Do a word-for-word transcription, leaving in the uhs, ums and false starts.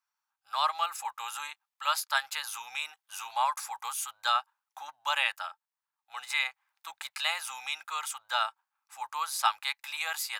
Normal फोटोजूय plus तांचे zoom in zoom out photos सुद्दां खूब बरे येता. म्हणजे तूं कितलेंय झूम इन कर सुद्दां फोटोज सामके क्लियर्स येता.